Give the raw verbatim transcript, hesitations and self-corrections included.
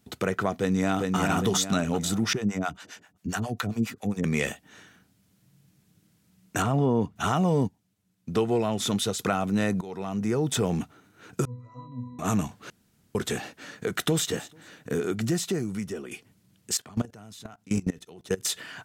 Od prekvapenia a radostného vzrušenia na okamih onemie. Haló, haló, dovolal som sa správne Gorlandiovcom. Áno, poďte, kto ste? Kde ste ju videli? Spamätá sa i hneď otec